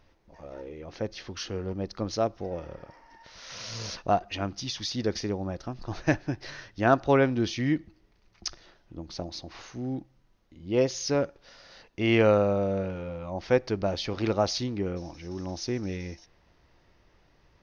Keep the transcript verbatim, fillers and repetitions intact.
Voilà, et en fait, il faut que je le mette comme ça pour... Euh... Voilà, j'ai un petit souci d'accéléromètre, hein, quand même. Il y a un problème dessus. Donc ça, on s'en fout. Yes. Et euh, en fait, bah, sur Real Racing, euh, bon, je vais vous le lancer, mais...